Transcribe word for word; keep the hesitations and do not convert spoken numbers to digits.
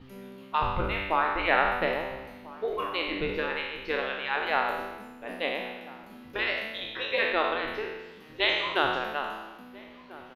अपने फायदे आस्तै उन्ने दे बेचारे गी चराने आह्ले आदमी कन्नै मैं इक्कै कमरे च नेईं होना चाह्न्नां।